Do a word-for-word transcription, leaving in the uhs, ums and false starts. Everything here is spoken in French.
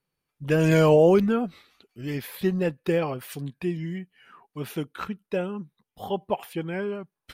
Dans le Rhône, les sénateurs sont élus au scrutin proportionnel.